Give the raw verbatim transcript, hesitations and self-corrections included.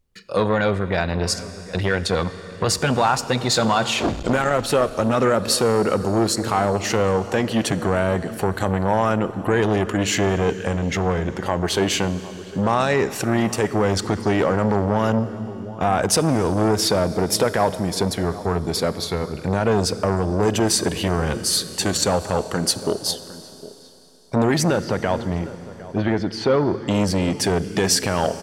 over and over again and just adhering to them. Well, it's been a blast. Thank you so much. And that wraps up another episode of the Lewis and Kyle Show. Thank you to Greg for coming on. Greatly appreciate it and enjoyed the conversation. My three takeaways quickly are, number one, uh, it's something that Lewis said, but it stuck out to me since we recorded this episode, and that is a religious adherence to self-help principles. And the reason that stuck out to me is because it's so easy to discount